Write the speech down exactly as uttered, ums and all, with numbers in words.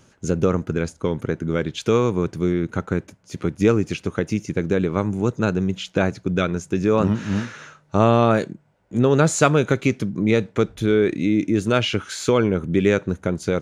задором подростковым про это говорит, что вот вы как-то, типа, делаете, что хотите и так далее. Вам вот надо мечтать, куда, на стадион. Mm-hmm. А, но у нас самые какие-то, я под, из наших сольных билетных концертов,